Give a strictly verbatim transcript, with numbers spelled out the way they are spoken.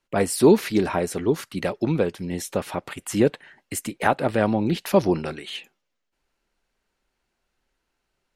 Bei so viel heißer Luft, die der Umweltminister fabriziert, ist die Erderwärmung nicht verwunderlich.